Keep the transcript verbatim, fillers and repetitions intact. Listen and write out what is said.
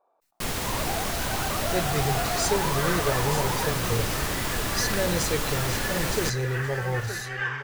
Adeg n teksa n lɛibad ur ɣef waddal, ssmana-s akka, amek ttazalen ma lɣur-s.